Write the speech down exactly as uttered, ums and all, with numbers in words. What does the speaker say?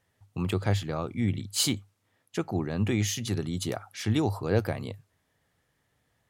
我们就开始聊玉理器。这古人对于世界的理解啊，是六合的概念。